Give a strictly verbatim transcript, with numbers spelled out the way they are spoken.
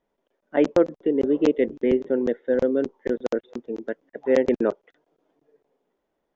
I thought they navigated based on my pheromone trails or something, but apparently not.